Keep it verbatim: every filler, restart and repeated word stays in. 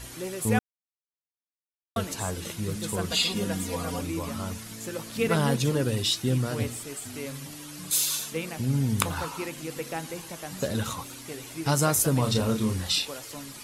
Les deseamos تلخی ترشی لیوان با هم معجون بهشتی منه. خیلی خوب. از اصل ماجرا دور نشی.